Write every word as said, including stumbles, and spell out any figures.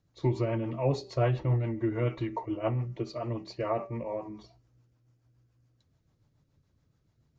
Zu seinen Auszeichnungen gehört die Collane des Annunziaten-Ordens.